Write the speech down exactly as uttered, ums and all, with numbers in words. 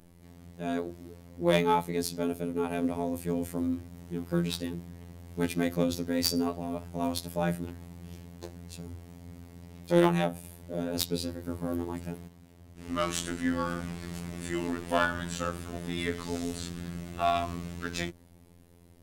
uh, weighing off against the benefit of not having to haul the fuel from you know, Kyrgyzstan, which may close the base and not allow, allow us to fly from there. So, so we don't have uh, a specific requirement like that. Most of your fuel requirements are for vehicles, um, particularly